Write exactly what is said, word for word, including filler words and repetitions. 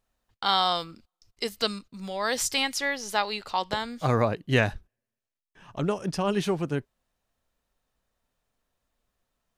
Um, is the Morris dancers? Is that what you called them? All right, yeah. I'm not entirely sure whether